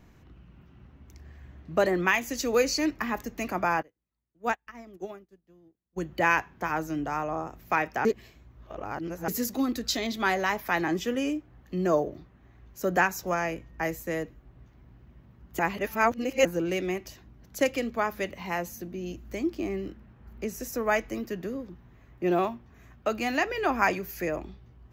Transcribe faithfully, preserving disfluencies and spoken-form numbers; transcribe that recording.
But in my situation, I have to think about it. What I am going to do with that thousand dollar, five thousand. Is this going to change my life financially? No. So that's why I said, if I has a limit, taking profit has to be thinking, is this the right thing to do? You know, again, let me know how you feel.